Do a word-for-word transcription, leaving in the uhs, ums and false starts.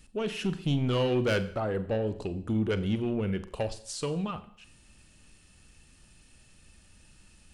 Why should he know that diabolical good and evil when it costs so much?